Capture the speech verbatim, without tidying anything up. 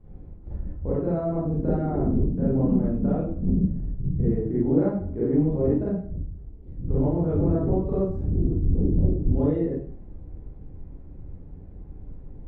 Ahorita nada más está el monumental eh, figura que vimos ahorita. Tomamos algunas fotos muy